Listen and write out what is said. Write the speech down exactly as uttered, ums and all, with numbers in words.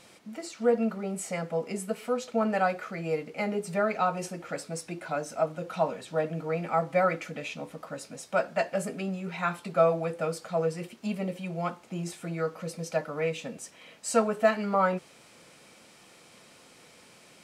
This red and green sample is the first one that I created, and it's very obviously Christmas because of the colors. Red and green are very traditional for Christmas, but that doesn't mean you have to go with those colors if, even if you want these for your Christmas decorations. So with that in mind,